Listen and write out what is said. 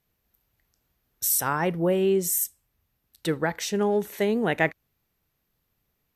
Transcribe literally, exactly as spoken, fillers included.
sideways directional thing. Like I